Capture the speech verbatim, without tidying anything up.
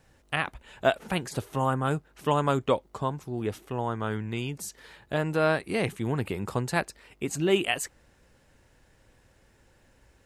app. Uh, thanks to Flymo, flymo dot com for all your Flymo needs. And uh, yeah, if you want to get in contact, it's Lee at